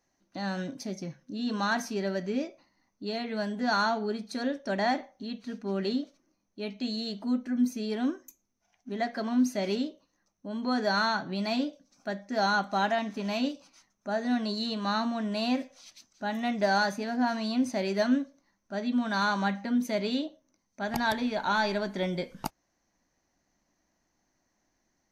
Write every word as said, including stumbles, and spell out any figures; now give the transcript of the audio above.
சரி ஈ மார்ச் இருபது. ஏழு வந்து ஆ உரிச்சொல் தொடர் ஈற்றுப்போலி. எட்டு ஈ கூற்றும் சீரும் விளக்கமும் சரி. ஒம்பது ஆ வினை. பத்து ஆ பாடான் திணை. பதினொன்று ஈ மாமுன்னேர். பன்னெண்டு ஆ சிவகாமியின் சரிதம். பதிமூணு ஆ மட்டும் சரி. பதினாலு ஆ இருபத்தி ரெண்டு.